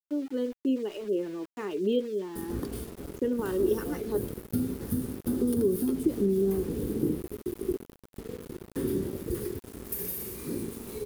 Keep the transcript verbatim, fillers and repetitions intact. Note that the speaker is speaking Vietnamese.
lên phim là em thấy là nó cải biên là Chân Hoàn bị hãm hại thật. Ừ, trong chuyện